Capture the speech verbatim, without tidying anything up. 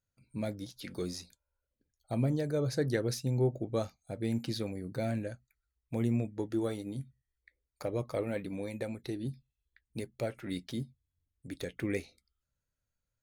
Maggie Kigozi. Amannya g'abasajja abasinga okuba ab'enkizo mu Uganda mulimu Bobi Wine, Kabaka Ronald Muwenda Mutebi ne Patrick Bitatule.